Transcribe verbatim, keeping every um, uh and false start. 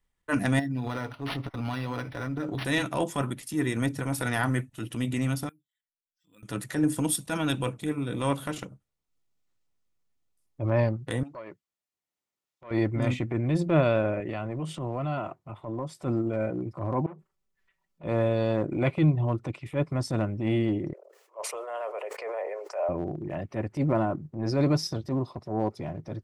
امان ولا قصه الميه ولا الكلام ده، وثانيا اوفر بكتير. المتر مثلا يا عم ب تلتمية جنيه مثلا، انت بتتكلم في نص الثمن الباركيه اللي هو الخشب. تمام. فاهم. طيب. طيب مم. ماشي بالنسبة، يعني بص هو أنا خلصت ال- الكهرباء، آه لكن هو التكييفات مثلا دي المفروض إن أنا بركبها إمتى؟ أو يعني ترتيب، أنا بالنسبة لي بس ترتيب الخطوات، يعني